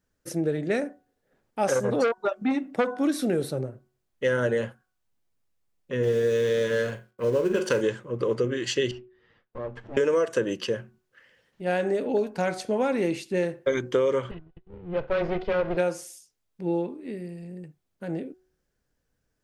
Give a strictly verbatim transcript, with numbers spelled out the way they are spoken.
isimleriyle aslında Evet. oradan bir potpourri sunuyor sana. Yani eee, olabilir tabii. O da, o da bir şey. Mantıklı yönü var tabii ki. Yani o tartışma var ya işte Evet, doğru. yapay zeka biraz bu e, hani